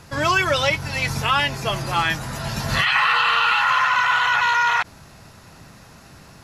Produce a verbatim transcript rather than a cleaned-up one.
I really relate to these signs sometimes.